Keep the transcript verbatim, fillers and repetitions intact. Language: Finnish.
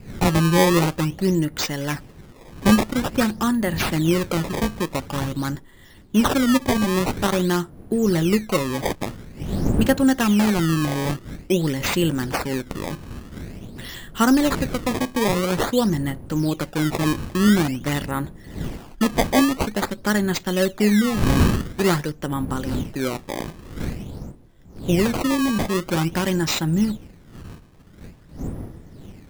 Aivan jouluaaton kynnyksellä Hans Christian Andersen julkaisi esikokoelman, missä oli mukana myös tarina Ole Lukoiesta, mikä tunnetaan meidän nimellä Ole Silmänsulkuja. Harmillisesti koko sopia ei ole suomennettu muuta kuin sen nimen verran, mutta onneksi tästä tarinasta löytyy muuten ilahduttavan paljon tietoa. Ole Silmänsulkuja on tarinassa myytti.